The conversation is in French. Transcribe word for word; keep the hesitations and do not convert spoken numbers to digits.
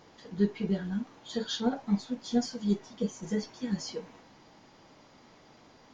Depuis Berlin, chercha un soutien soviétique à ses aspirations.